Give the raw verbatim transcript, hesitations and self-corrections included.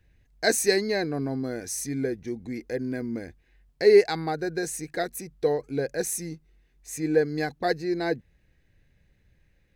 Esia nye nɔnɔme si le dzogoe ene me eye amadede sikatitɔ le esi si le mia kpa dzi na